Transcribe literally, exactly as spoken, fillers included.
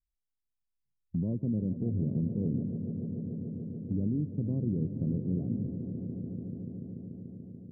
Valtameren pohja on toinen, ja niissä varjoissa me elämme.